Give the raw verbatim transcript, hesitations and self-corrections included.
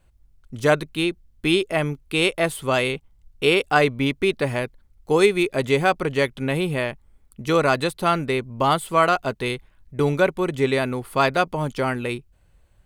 ਜਦਕਿ P M K S Y A I B P ਤਹਿਤ ਕੋਈ ਵੀ ਅਜਿਹਾ ਪ੍ਰੋਜੈਕਟ ਨਹੀਂ ਹੈ ਜੋ ਰਾਜਸਥਾਨ ਦੇ ਬਾਂਸਵਾੜਾ ਅਤੇ ਡੂੰਗਰਪੁਰ ਜ਼ਿਲ੍ਹਿਆਂ ਨੂੰ ਫਾਇਦਾ ਪਹੁੰਚਾਉਣ ਲਈ